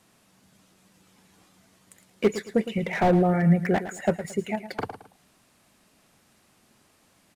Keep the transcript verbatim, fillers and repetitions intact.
It's wicked how Laura neglects her pussy cat.